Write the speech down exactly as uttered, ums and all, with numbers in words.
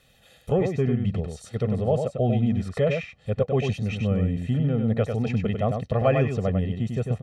про историю Битлз, который назывался All You Need Is Cash. Это очень смешной фильм, мне кажется, он очень британский, провалился в Америке, естественно.